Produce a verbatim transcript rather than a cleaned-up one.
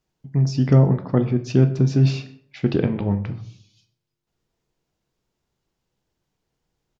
Gruppensieger und qualifizierte sich für die Endrunde.